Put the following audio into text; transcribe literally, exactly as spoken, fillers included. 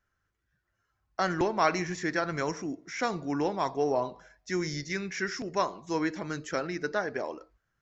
按罗马历史学家的描述，上古罗马国王就已经持树棒作为他们权力的代表了。